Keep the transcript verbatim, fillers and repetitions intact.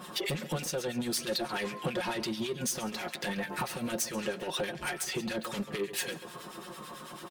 in unseren Newsletter ein und erhalte jeden Sonntag deine Affirmation der Woche als Hintergrundbild für